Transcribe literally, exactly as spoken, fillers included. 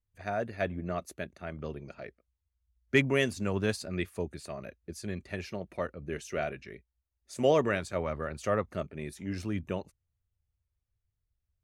had had you not spent time building the hype. Big brands know this and they focus on it. It's an intentional part of their strategy. Smaller brands, however, and startup companies usually don't